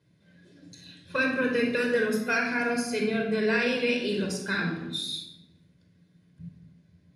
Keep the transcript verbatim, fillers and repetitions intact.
Fue protector de los pájaros, señor del aire y los campos.